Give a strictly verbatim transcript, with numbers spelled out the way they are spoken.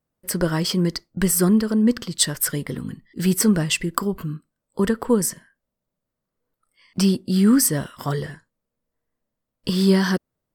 zu bereichern mit besonderen Mitgliedschaftsregelungen, wie zum Beispiel Gruppen oder Kurse. Die User-Rolle. Hier hat